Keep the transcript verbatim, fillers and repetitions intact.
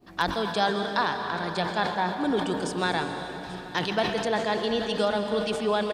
atau jalur A arah Jakarta menuju ke Semarang. Akibat kecelakaan ini, tiga orang kru T V One